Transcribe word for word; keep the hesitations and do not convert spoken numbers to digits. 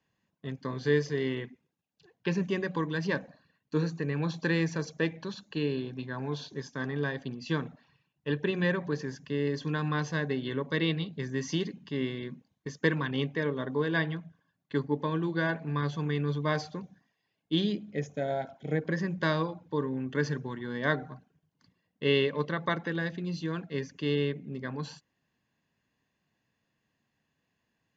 Entonces, eh, ¿qué se entiende por glaciar? Entonces tenemos tres aspectos que, digamos, están en la definición. El primero, pues, es que es una masa de hielo perenne, es decir, que es permanente a lo largo del año, que ocupa un lugar más o menos vasto y está representado por un reservorio de agua. Eh, otra parte de la definición es que, digamos,